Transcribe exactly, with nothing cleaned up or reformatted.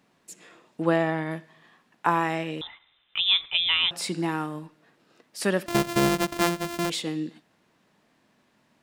where I to now sort of